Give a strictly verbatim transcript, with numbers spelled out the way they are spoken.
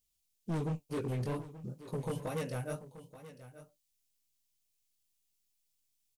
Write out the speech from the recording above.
Yêu công việc của mình thôi, không không quá nhàm chán đâu.